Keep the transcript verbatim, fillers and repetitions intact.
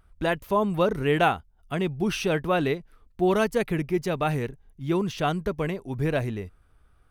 प्लॅटफॉर्मवर रेडा आणि बुशशर्टवाले पोराच्या खिडकीच्या बाहेर येऊन शांतपणे उभे राहिले.